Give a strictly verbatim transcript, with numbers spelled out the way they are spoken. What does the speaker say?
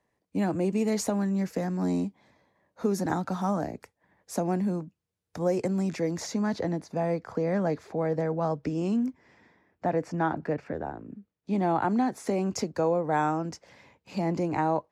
You know, maybe there's someone in your family who's an alcoholic, someone who blatantly drinks too much, and it's very clear, like, for their well-being, that it's not good for them. You know, I'm not saying to go around handing out